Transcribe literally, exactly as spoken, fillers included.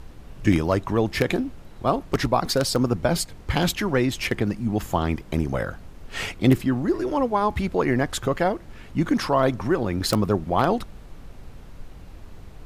Do you like grilled chicken? Well, ButcherBox has some of the best pasture-raised chicken that you will find anywhere. And if you really want to wow people at your next cookout, you can try grilling some of their wild